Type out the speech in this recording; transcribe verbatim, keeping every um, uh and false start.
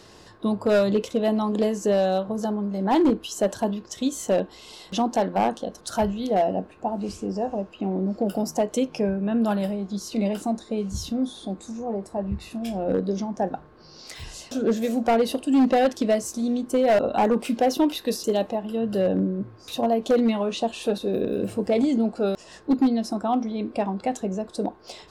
Donc euh, l'écrivaine anglaise euh, Rosamund Lehmann et puis sa traductrice euh, Jean Talva qui a traduit la, la plupart de ses œuvres. Et puis on, donc on constatait que même dans les rééditions, les récentes rééditions, ce sont toujours les traductions euh, de Jean Talva. Je vais vous parler surtout d'une période qui va se limiter à l'occupation, puisque c'est la période sur laquelle mes recherches se focalisent, donc août mille neuf cent quarante, juillet quarante-quatre exactement.